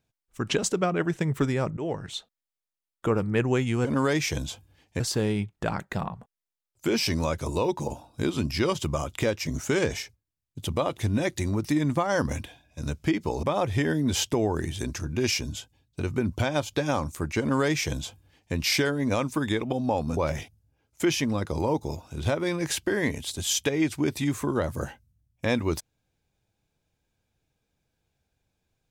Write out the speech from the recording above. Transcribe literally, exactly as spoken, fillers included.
for just about everything for the outdoors. Go to Midway U S A dot com. Fishing like a local isn't just about catching fish. It's about connecting with the environment and the people, about hearing the stories and traditions that have been passed down for generations and sharing unforgettable moments. Way. Fishing like a local is having an experience that stays with you forever. And with